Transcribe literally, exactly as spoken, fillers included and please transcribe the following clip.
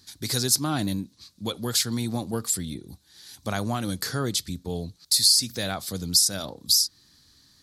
because it's mine, and what works for me won't work for you. But I want to encourage people to seek that out for themselves.